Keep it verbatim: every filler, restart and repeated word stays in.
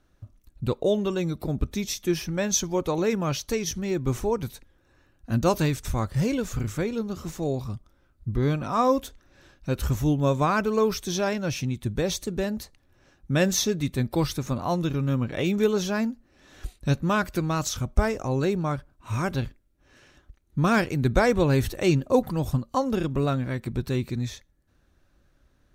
De onderlinge competitie tussen mensen wordt alleen maar steeds meer bevorderd. En dat heeft vaak hele vervelende gevolgen. Burn-out, het gevoel maar waardeloos te zijn als je niet de beste bent, mensen die ten koste van anderen nummer één willen zijn. Het maakt de maatschappij alleen maar harder. Maar in de Bijbel heeft één ook nog een andere belangrijke betekenis.